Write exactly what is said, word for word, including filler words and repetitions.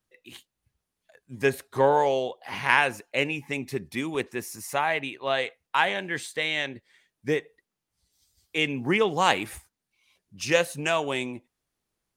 this girl has anything to do with this society. Like, I understand that in real life, just knowing